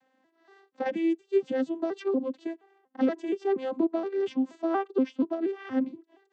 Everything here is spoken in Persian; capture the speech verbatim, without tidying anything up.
ولی یکی از اون بچه‌ها بود که البته یه کمی هم با بقیه‌شون فرق داشت و برای همین